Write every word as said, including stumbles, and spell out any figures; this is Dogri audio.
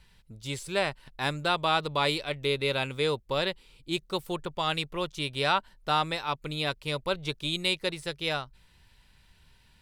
जिसलै अहमदाबाद ब्हाई अड्डे दे रनवेऽ उप्पर इक फुट्ट पानी भरोची गेआ तां में अपनियें अक्खें उप्पर जकीन नेईं करी सकेआ।